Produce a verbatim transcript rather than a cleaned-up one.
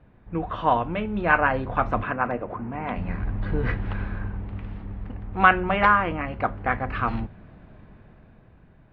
หนูขอไม่มีอะไรความสัมพันธ์อะไรกับคุณแม่อย่างเงี้ยคือมันไม่ได้ไงกับการกระทำ